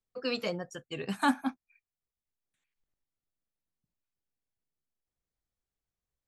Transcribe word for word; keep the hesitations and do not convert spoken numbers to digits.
僕みたいになっちゃってる。